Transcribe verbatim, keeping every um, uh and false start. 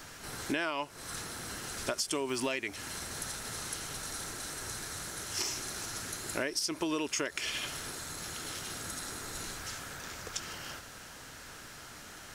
Now that stove is lighting. Alright, simple little trick.